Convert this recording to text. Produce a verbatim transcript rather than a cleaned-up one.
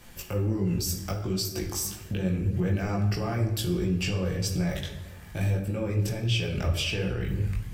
a room's acoustics, then when I'm trying to enjoy a snack, I have no intention of sharing.